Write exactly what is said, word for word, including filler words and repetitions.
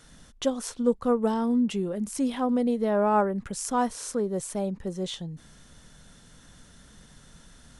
Just look around you and see how many there are in precisely the same position.